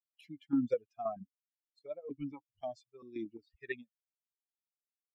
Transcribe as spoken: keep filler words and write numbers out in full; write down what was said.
two turns at a time. So that opens up the possibility of just hitting it